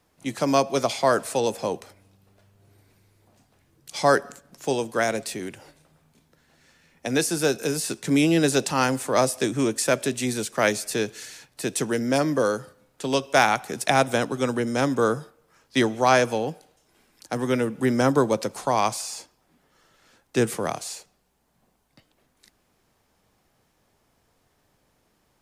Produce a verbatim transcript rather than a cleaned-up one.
you come up with a heart full of hope, heart full of gratitude. And this is a this communion is a time for us that, who accepted Jesus Christ to, to, to remember, to look back. It's Advent. We're going to remember the arrival, and we're going to remember what the cross did for us.